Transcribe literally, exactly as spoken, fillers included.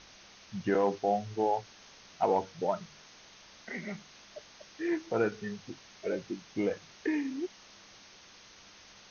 Yo pongo a Box Bunny. para simple, para simple.